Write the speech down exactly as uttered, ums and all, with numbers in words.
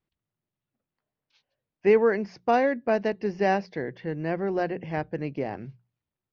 They were inspired by that disaster to never let it happen again.